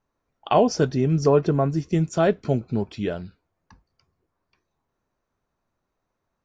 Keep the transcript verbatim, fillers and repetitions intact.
Außerdem sollte man sich den Zeitpunkt notieren.